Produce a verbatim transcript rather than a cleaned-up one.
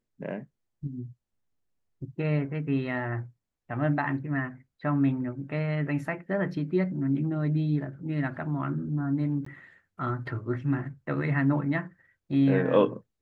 Đấy. Ừ. Ok, thế thì à, cảm ơn bạn khi mà cho mình những cái danh sách rất là chi tiết những nơi đi là cũng như là các món mà nên uh, thử khi mà tới Hà Nội nhé. Thì ừ, uh,